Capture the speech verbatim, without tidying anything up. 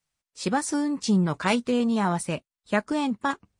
市バス運賃の改定に合わせ、ひゃくえんパ